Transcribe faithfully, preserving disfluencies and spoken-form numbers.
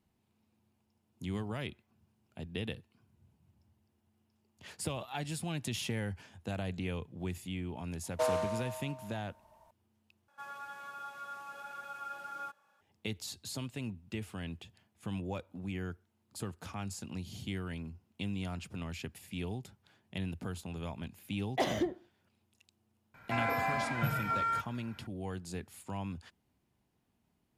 You were right. I did it. So I just wanted to share that idea with you on this episode because I think that it's something different from what we're sort of constantly hearing in the entrepreneurship field and in the personal development field. And I personally think that coming towards it from